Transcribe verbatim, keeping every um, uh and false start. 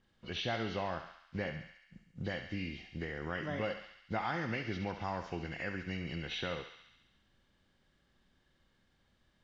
the shadows are that that be there, right? right? But the Iron Mink is more powerful than everything in the show.